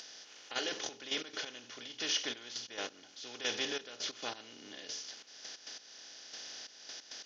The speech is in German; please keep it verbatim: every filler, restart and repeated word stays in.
Alle Probleme können politisch gelöst werden, so der Wille dazu vorhanden ist.